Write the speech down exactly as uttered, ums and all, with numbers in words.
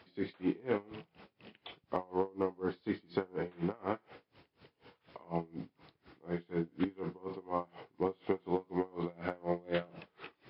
sixty M, uh, road number sixty-seven eighty-nine. Um, like I said, these are both of my most expensive locomotives I have on layout.